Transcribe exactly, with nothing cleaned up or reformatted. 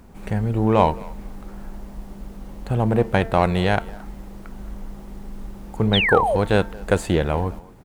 แกไม่รู้หรอกถ้าเราไม่ได้ไปตอนนี้คุณไมโกะเขาจะเกษียณแล้ว